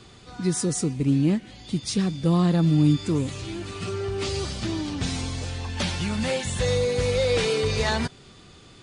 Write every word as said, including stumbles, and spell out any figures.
de sua sobrinha, que te adora muito.